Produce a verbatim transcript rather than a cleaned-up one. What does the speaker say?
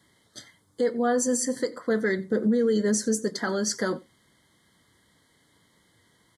It was as if it quivered, but really this was the telescope.